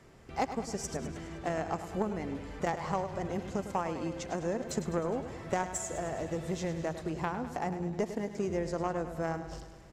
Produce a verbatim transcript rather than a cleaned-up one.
ecosystem uh, of women that help and amplify each other to grow. That's uh, the vision that we have, and definitely there's a lot of um,